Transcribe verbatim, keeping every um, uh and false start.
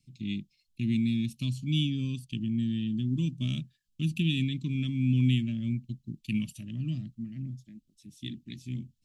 que, que viene de Estados Unidos, que viene de, de Europa, pues que vienen con una moneda un poco que no está devaluada como la nuestra. Entonces, sí, el precio